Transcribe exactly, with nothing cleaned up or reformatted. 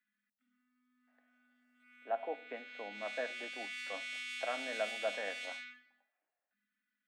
La coppia, insomma, perde tutto, tranne la nuda terra.